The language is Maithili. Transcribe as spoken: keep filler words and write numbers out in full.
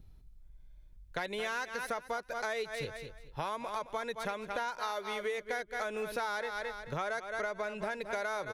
कन्याक शपथ अछि, हम अपन क्षमता आ विवेकक अनुसार घरक प्रबंधन करब।